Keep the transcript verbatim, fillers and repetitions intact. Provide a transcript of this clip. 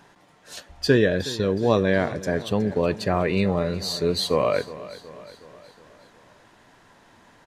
这也是沃雷尔在中国教英文时所